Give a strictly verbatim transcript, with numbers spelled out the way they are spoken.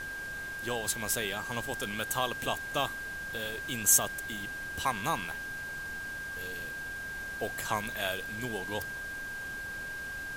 ja, vad ska man säga? Han har fått en metallplatta eh, insatt i pannan. Eh, och han är något